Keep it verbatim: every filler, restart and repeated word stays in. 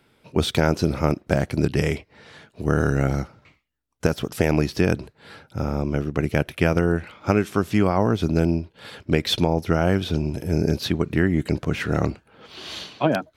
Wisconsin hunt back in the day, where uh, that's what families did. Um, everybody got together, hunted for a few hours, and then make small drives and, and, and see what deer you can push around. Oh, yeah.